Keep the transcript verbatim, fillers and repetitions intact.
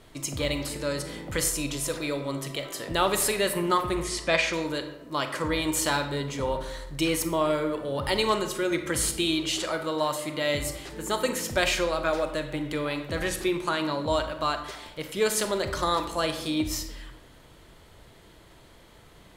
to getting to those prestiges that we all want to get to. Now obviously there's nothing special that like Korean Savage or Dismo or anyone that's really prestiged over the last few days, there's nothing special about what they've been doing. They've just been playing a lot, but if you're someone that can't play heaps,